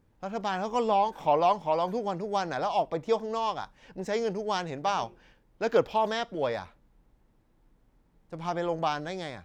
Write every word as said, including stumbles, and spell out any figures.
รัฐบาลเขาก็ร้องขอร้องขอร้องทุกวันทุกวันน่ะแล้วออกไปเที่ยวข้างนอกอ่ะมึงใช้เงินทุกวันเห็นเปล่าแล้วเกิดพ่อแม่ป่วยอ่ะจะพาไปโรงพยาบาลได้ไงอ่ะ